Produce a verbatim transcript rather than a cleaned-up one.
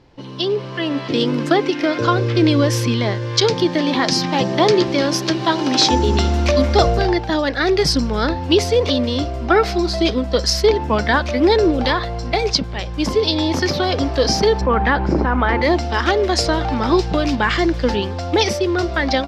Ink printing vertical continuous sealer. Jom kita lihat spek dan details tentang mesin ini. Untuk pengetahuan anda semua, mesin ini berfungsi untuk seal produk dengan mudah dan cepat. Mesin ini sesuai untuk seal produk sama ada bahan basah maupun bahan kering. Maksimum panjang